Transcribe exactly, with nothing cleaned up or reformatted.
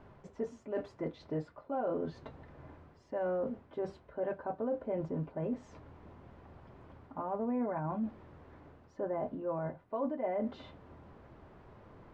to slip stitch this closed. So just put a couple of pins in place all the way around so that your folded edge